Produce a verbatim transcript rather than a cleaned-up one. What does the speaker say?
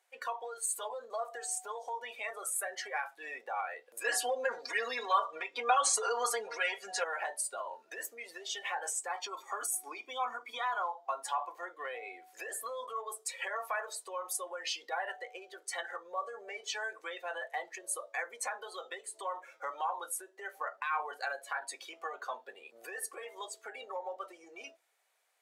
The couple is so in love, they're still holding hands a century after they died. This woman really loved Mickey Mouse, so it was engraved into her headstone. This musician had a statue of her sleeping on her piano on top of her grave. This little girl was terrified of storms, so when she died at the age of ten, her mother made sure her grave had an entrance, so every time there was a big storm, her mom would sit there for hours at a time to keep her company. This grave looks pretty normal, but the unique